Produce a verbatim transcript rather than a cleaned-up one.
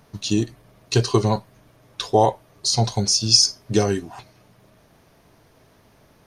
Ok, quatre-vingt-trois cent trente-six Garrigou.